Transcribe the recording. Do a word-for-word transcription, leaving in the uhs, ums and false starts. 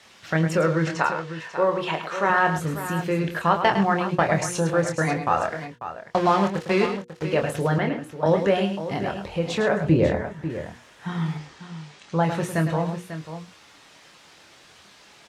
friends to a rooftop where we had crabs and seafood caught that morning by our server's grandfather. Along with the food, they gave us lemon, Old Bay, and a pitcher of beer. Life was simple.